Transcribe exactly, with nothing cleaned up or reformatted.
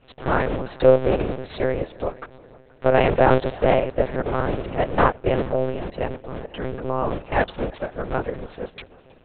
time was still reading the serious book, but I am bound to say that her mind had not been wholly intent upon it during the long absence of her mother and sister.